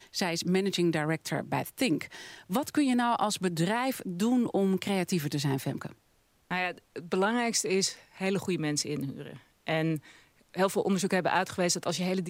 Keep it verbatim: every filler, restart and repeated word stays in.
Zij is managing director bij Think. Wat kun je nou als bedrijf doen om creatiever te zijn, Femke? Nou ja, het belangrijkste is hele goede mensen inhuren. En heel veel onderzoeken hebben uitgewezen dat als je hele